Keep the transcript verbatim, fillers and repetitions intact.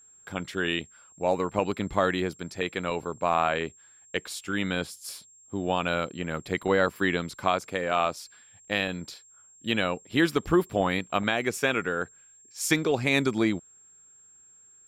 country while the Republican Party has been taken over by extremists who want to, you know, take away our freedoms, cause chaos. And, you know, here's the proof point. A MAGA senator single-handedly